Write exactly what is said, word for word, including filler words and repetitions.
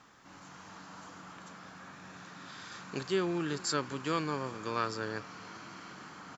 где улица буденного в глазове